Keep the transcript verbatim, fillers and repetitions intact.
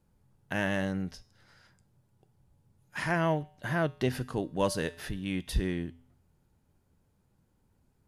And how how difficult was it for you to